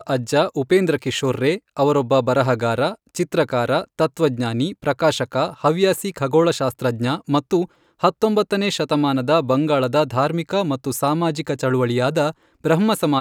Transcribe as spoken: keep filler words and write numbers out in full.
ಅಜ್ಜ ಉಪೇಂದ್ರಕಿಶೋರ್ ರೇ ಅವರೊಬ್ಬ ಬರಹಗಾರ, ಚಿತ್ರಕಾರ, ತತ್ವಜ್ಞಾನಿ, ಪ್ರಕಾಶಕ, ಹವ್ಯಾಸಿ ಖಗೋಳಶಾಸ್ತ್ರಜ್ಞ ಮತ್ತು ಹತ್ತೊಂಬತ್ತನೇ ಶತಮಾನದ ಬಂಗಾಳದ ಧಾರ್ಮಿಕ ಮತ್ತು ಸಾಮಾಜಿಕ ಚಳವಳಿಯಾದ ಬ್ರಹ್ಮ ಸಮಾಜದ